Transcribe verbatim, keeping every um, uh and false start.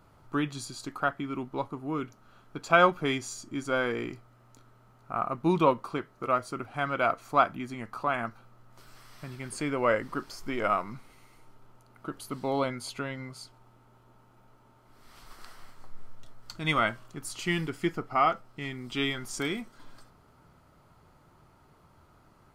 bridge is just a crappy little block of wood. The tailpiece is a uh, a bulldog clip that I sort of hammered out flat using a clamp, and you can see the way it grips the um, grips the ball end strings. Anyway, it's tuned a fifth apart in G and C.